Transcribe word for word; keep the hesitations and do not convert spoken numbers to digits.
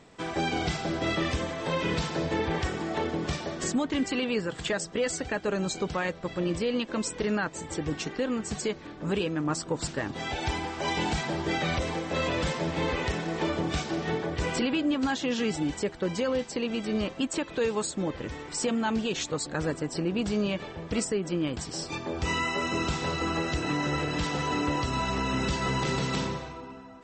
Смотрим телевизор в час прессы, который наступает по понедельникам с тринадцати до четырнадцати, время московское. Телевидение в нашей жизни. Те, кто делает телевидение, и те, кто его смотрит. Всем нам есть что сказать о телевидении. Присоединяйтесь.